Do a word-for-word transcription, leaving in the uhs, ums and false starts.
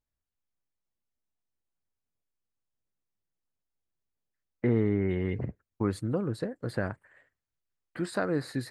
Eh, pues no lo sé. O sea, ¿tú sabes si